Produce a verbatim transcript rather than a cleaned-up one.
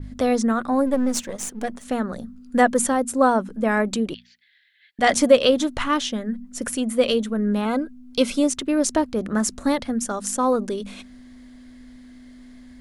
there is not only the mistress, but the family, that besides love there are duties, that to the age of passion succeeds the age when man, if he is to be respected, must plant himself solidly